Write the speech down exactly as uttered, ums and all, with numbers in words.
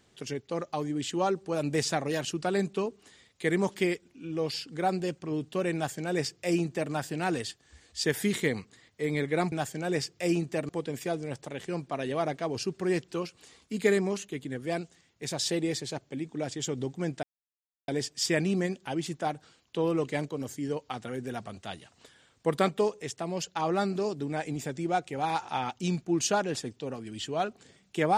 nuestro sector audiovisual puedan desarrollar su talento. Queremos que los grandes productores nacionales e internacionales se fijen en el gran nacionales e interpotencial de nuestra región para llevar a cabo sus proyectos, y queremos que quienes vean esas series, esas películas y esos documentales se animen a visitar todo lo que han conocido a través de la pantalla. Por tanto, estamos hablando de una iniciativa que va a impulsar el sector audiovisual, que va